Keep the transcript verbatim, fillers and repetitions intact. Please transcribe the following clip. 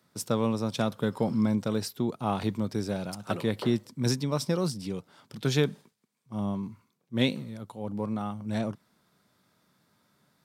Stavil na začátku jako mentalistu a hypnotizéra. Ano. Tak jaký je mezi tím vlastně rozdíl? Protože um, my jako odborná, ne